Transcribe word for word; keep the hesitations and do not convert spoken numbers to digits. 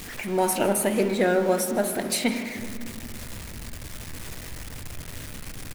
que mostra a nossa religião, eu gosto bastante.